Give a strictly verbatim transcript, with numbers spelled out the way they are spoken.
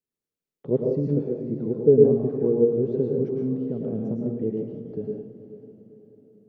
Trotzdem verfügt die Gruppe nach wie vor über größere ursprüngliche und einsame Berggebiete.